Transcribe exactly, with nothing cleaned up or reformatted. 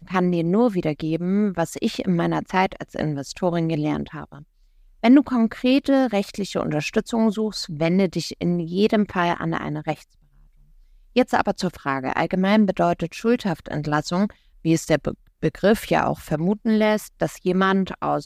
kann dir nur wiedergeben, was ich in meiner Zeit als Investorin gelernt habe. Wenn du konkrete rechtliche Unterstützung suchst, wende dich in jedem Fall an eine Rechtsberatung. Jetzt aber zur Frage. Allgemein bedeutet Schuldhaftentlassung, wie es der Be- Begriff ja auch vermuten lässt, dass jemand aus